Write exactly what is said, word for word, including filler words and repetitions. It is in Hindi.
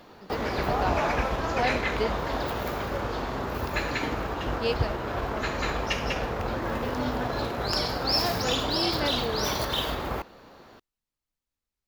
ये कर वही मैं बोल